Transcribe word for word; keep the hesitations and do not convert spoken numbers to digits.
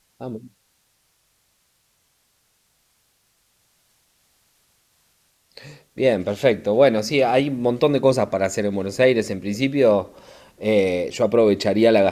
Amén. Bien, perfecto. Bueno, sí, hay un montón de cosas para hacer en Buenos Aires. En principio, eh, yo aprovecharía la